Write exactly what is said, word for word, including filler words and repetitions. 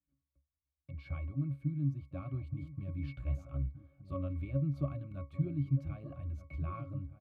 Entscheidungen fühlen sich dadurch nicht mehr wie Stress an, sondern werden zu einem natürlichen Teil eines klaren,